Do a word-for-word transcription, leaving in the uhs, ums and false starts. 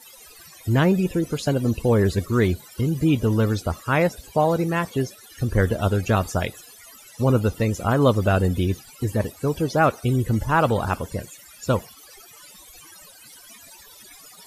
ninety-three percent of employers agree Indeed delivers the highest quality matches compared to other job sites. One of the things I love about Indeed is that it filters out incompatible applicants. So,